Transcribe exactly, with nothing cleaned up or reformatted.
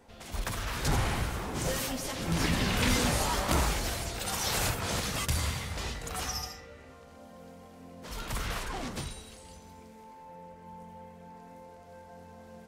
thirty seconds.